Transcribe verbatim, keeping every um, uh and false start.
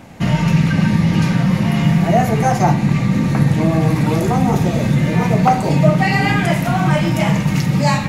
Allá su casa, con su hermano, hermano Paco. ¿Por qué agarraron la escoba amarilla? Ya.